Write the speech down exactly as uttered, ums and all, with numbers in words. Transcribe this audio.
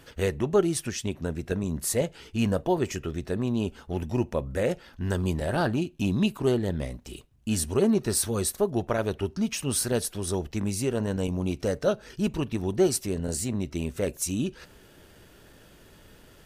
е добър източник на витамин С и на повечето витамини от група Б, на минерали и микроелементи. Изброените свойства го правят отлично средство за оптимизиране на имунитета и противодействие на зимните инфекции,